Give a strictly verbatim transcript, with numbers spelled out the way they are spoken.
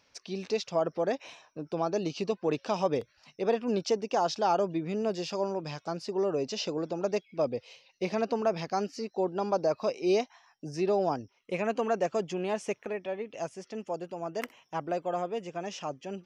Skill test হওয়ার পরে তোমাদের লিখিত পরীক্ষা হবে। এবার একটু নিচের দিকে আসলে আরও বিভিন্ন যে সকল ভ্যাকান্সিগুলো রয়েছে সেগুলো তোমরা দেখতে পাবে। এখানে তোমরা ভ্যাকান্সি কোড নাম্বার দেখো এ জিরো ওয়ান। এখানে তোমরা দেখো জুনিয়র সেক্রেটারি অ্যাসিস্ট্যান্ট পদে তোমাদের অ্যাপ্লাই করা হবে, যেখানে সাতজন